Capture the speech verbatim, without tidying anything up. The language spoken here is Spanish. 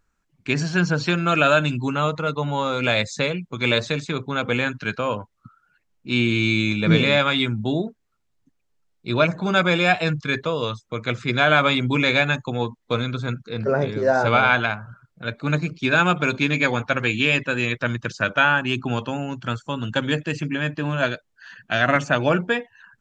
Que esa sensación no la da ninguna otra como la de Cell, porque la de Cell sí fue una pelea entre todos. Y la pelea de Sí, Majin Buu, igual es como una pelea entre todos, porque al final a Majin Buu le ganan como poniéndose en, en- con las eh, se va a Genkidama. la, a la- una Genkidama, pero tiene que aguantar Vegeta, tiene que estar míster Satan, y hay como todo un trasfondo. En cambio, este es simplemente un ag- agarrarse a golpe